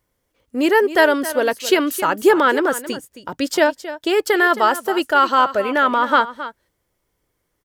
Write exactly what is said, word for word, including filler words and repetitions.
निरन्तरं स्वलक्ष्यं साध्यमानम् अस्ति, अपि च केचन वास्तविकाः परिणामाः